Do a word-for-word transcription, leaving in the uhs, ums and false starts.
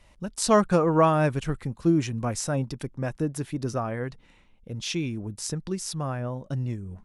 Let Sarka arrive at her conclusion by scientific methods if he desired, and she would simply smile anew.